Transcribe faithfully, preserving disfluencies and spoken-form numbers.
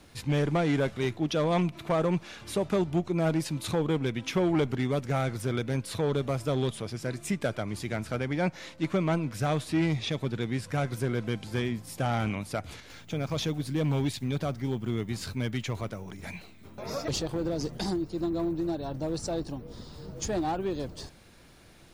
მერმა ირაკლი კუჭავამ თქვა, რომ სოფელ ბუკნარის მცხოვრებლები ჩვეულებრივად გააგრძელებენ ცხოვრებას და ლოცვას. ეს არის ციტატა მისი განცხადებიდან. იქვე მან გზავსი შეხვედრების გაგრძელებებზეც დაანონსა. ჩვენ ახლა შეგვიძლია მოვისმინოთ ადგილობრივების ხმები ჩოხატაურიდან. შეხვედრაზე იქიდან გამომდინარე არ დავესწარით, რომ ჩვენ არ ვიღებთ